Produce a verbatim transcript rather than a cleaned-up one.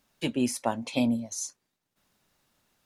to be spontaneous.